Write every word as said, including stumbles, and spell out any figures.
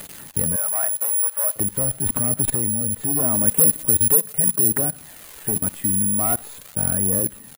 Jamen, der var en bane for, at den første straffesag mod en tidligere amerikansk præsident kan gå i gang femogtyvende marts. Der er i alt